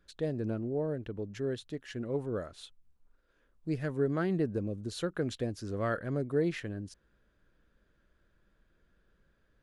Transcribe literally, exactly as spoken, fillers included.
extend an unwarrantable jurisdiction over us. We have reminded them of the circumstances of our emigration and